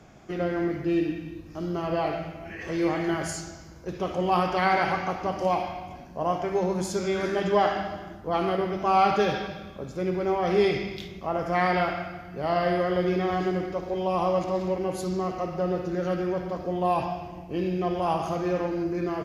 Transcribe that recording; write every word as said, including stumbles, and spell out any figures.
إلى يوم الدين. أما بعد، أيها الناس، اتقوا الله تعالى حق التقوى وراقبوه في السر والنجوى واعملوا بطاعته واجتنبوا نواهيه. قال تعالى: يا أيها الذين آمنوا اتقوا الله ولتنظر نفس ما قدمت لغد واتقوا الله إن الله خبير بما